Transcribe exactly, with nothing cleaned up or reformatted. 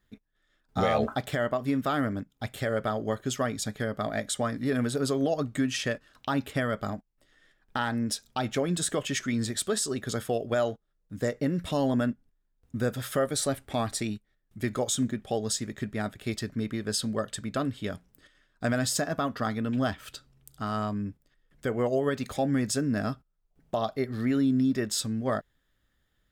Well, um, I care about the environment. I care about workers' rights. I care about X, Y. You know, there's, there's a lot of good shit I care about. And I joined the Scottish Greens explicitly because I thought, well, they're in Parliament. They're the furthest left party. They've got some good policy that could be advocated. Maybe there's some work to be done here. And then I set about dragging them left. Um, there were already comrades in there, but it really needed some work.